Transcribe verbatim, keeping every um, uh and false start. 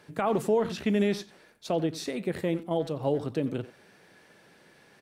Koude voorgeschiedenis zal dit zeker geen al te hoge temperatuur.